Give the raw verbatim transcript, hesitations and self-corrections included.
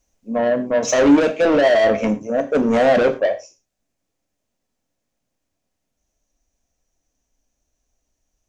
No, no sabía que la Argentina tenía arepas.